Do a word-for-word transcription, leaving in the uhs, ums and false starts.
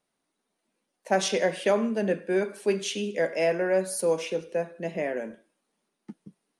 Tá sé ar thionn de na buaicphointí ar Ailire Sóisialta na hÉireann.